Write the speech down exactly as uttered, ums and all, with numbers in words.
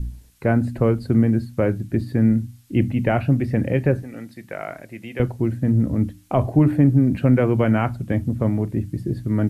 ganz toll zumindest, weil sie ein bisschen, eben die da schon ein bisschen älter sind und sie da die Lieder cool finden und auch cool finden, schon darüber nachzudenken vermutlich, wie es ist, wenn man